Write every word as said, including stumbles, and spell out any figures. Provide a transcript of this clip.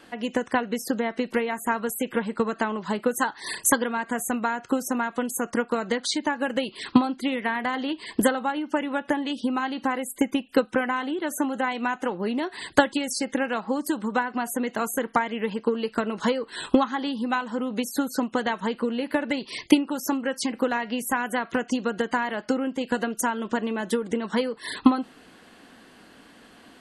लागि तत्काल विश्वव्यापी प्रयास आवश्यक रहेको बताउनु भएको छ। सगरमाथा संवादको समापन सत्रको अध्यक्षता गर्दै मन्त्री राणाले जलवायु परिवर्तनले हिमाली पारिस्थितिक प्रणाली र समुदाय मात्र होइन तटीय क्षेत्र र होचो भूभागमा समेत असर पारिरहेको उल्लेख गर्नुभयो। उहाँले हिमालहरू विश्व सम्पदा भएको उल्लेख गर्दै तिनको संरक्षणको लागि साझा प्रतिबद्धता र तुरुन्तै कदम चाल्नुपर्नेमा जोड़ दिनुभयो।